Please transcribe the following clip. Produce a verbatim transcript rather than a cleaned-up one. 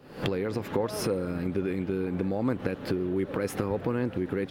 Players, of course, uh, in the in the in the moment that uh, we press the opponent, we create